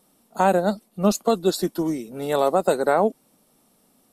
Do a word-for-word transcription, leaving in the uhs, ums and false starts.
Ara, no es pot destituir ni elevar de grau